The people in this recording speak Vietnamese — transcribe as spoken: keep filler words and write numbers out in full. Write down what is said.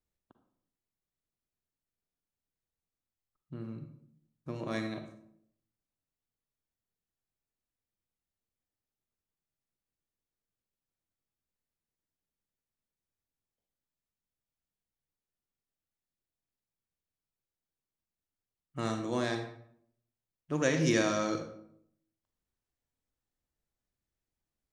Ừ, đúng rồi anh ạ. À, đúng rồi anh. Lúc đấy thì ờ,